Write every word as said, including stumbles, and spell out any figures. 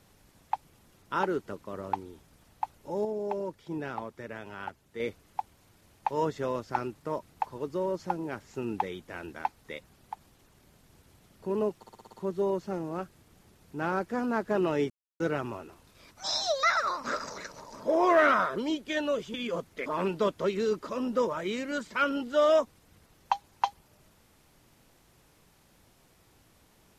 あるところに大きなお寺があって、和尚さんと小僧さんが住んでいたんだって。この小僧さんはなかなかのいつら者。ほら、三毛のひよって今度という今度は許さんぞ。